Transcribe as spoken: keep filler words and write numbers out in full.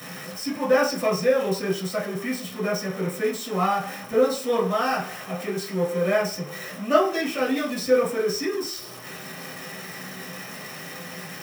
Se pudesse fazê-lo, ou seja, se os sacrifícios pudessem aperfeiçoar, transformar aqueles que o oferecem, não deixariam de ser oferecidos?